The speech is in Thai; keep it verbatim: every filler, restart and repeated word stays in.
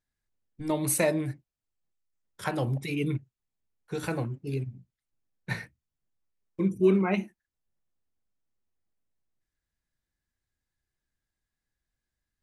นมเซนขนมจีนคือขนมจีนคุ้นๆไหม